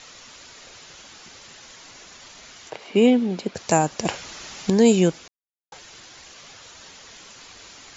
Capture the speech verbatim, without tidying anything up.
фильм диктатор на ютуб